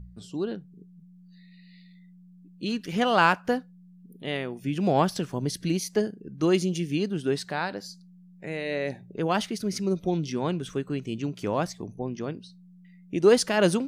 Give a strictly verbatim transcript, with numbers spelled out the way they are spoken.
censura. E relata, é, o vídeo mostra de forma explícita, dois indivíduos, dois caras. É, eu acho que eles estão em cima de um ponto de ônibus, foi o que eu entendi, um quiosque, um ponto de ônibus. E dois caras, um